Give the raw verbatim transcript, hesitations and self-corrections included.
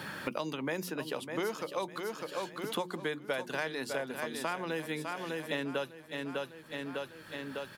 met andere mensen. Dat je als burger ook, burger ook betrokken bent bij het reilen en zeilen van de samenleving. En dat, en dat, en dat, en dat,